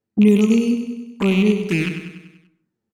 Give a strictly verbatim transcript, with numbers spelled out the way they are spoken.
noodly or noodly.